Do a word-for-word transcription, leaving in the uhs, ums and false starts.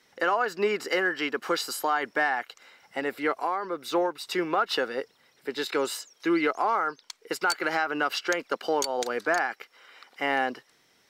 It always needs energy to push the slide back, and if your arm absorbs too much of it, if it just goes through your arm, it's not going to have enough strength to pull it all the way back. And